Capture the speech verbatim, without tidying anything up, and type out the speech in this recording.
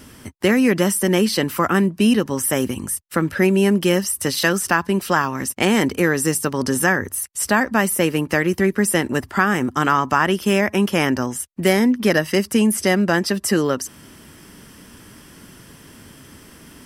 They're your destination for unbeatable savings, from premium gifts to show-stopping flowers and irresistible desserts. Start by saving thirty-three percent with Prime on all body care and candles. Then get a fifteen-stem bunch of tulips